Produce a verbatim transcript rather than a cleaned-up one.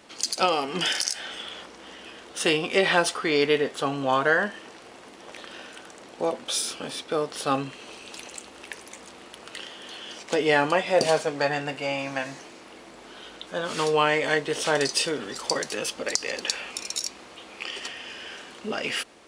Um, see, it has created its own water. Whoops, I spilled some. But yeah, my head hasn't been in the game, and I don't know why I decided to record this, but I did. Life.